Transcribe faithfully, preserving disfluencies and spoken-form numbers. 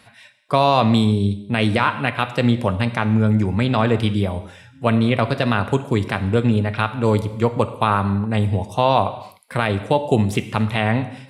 ก็มีนัยยะนะครับจะมีผลทางการเมืองอยู่ไม่น้อยเลยทีเดียววันนี้เราก็จะมาพูดคุยกันเรื่องนี้นะครับโดยหยิบยกบทความในหัวข้อใครควบคุมสิทธิทำแท้ง